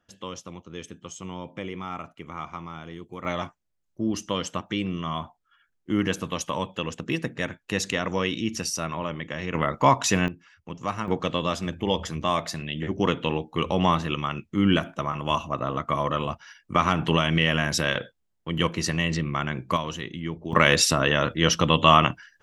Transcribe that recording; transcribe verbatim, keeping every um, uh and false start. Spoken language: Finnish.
neljätoista, mutta tietysti tuossa nuo pelimäärätkin vähän hämää, eli Jukureilla kuusitoista pinnaa yksitoista ottelusta. Pistekeskiarvo ei itsessään ole mikään hirveän kaksinen, mutta vähän kun katsotaan sinne tuloksen taakse, niin Jukurit on ollut kyllä oman silmän yllättävän vahva tällä kaudella. Vähän tulee mieleen se Jokisen ensimmäinen kausi Jukureissa, ja jos katsotaan